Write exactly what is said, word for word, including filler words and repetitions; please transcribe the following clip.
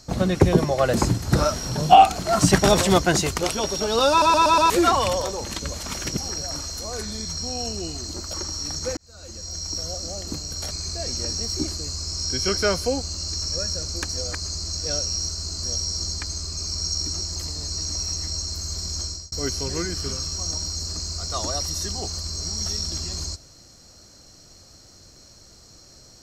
T'en éclairer Morales. Ah, c'est pas grave, tu m'as pincé. Attention, attention, non, non, non, non, non. Oh, il est beau. Une belle taille. Putain, il est agressif. T'es sûr que c'est un faux? Ouais, c'est un faux. Et un... Oh, ils sont jolis ceux-là. Attends, regarde si c'est beau.